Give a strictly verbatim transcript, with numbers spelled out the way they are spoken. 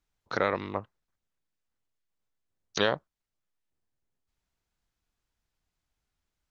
Kırarım ben. Ya.